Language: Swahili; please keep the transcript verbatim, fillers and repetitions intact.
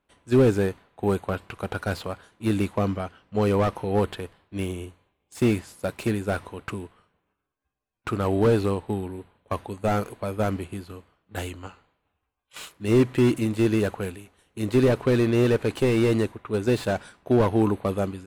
ziweze kuwekwa tukatakaswa, ili kwamba moyo wako wote ni si akili zako tu. Tuna uwezo huru kwa, kudha, kwa dhambi hizo daima. Ni ipi injili ya kweli? Injili ya kweli ni ile pekee yenye kutuwezesha kuwa huru kwa dhambi